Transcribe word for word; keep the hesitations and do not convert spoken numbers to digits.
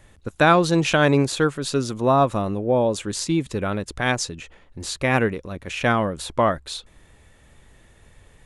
The thousand shining surfaces of lava on the walls received it on its passage and scattered it like a shower of sparks.